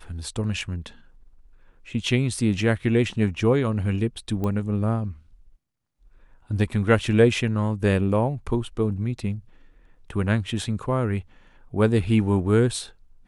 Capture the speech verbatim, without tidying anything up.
and astonishment. She changed the ejaculation of joy on her lips to one of alarm, and the congratulation of their long postponed meeting to an anxious inquiry whether he were worse